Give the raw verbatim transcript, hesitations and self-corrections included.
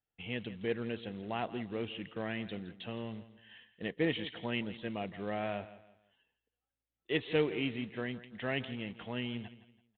hint of bitterness and lightly roasted grains on your tongue, and it finishes clean and semi-dry. It's so easy drink, drinking and clean.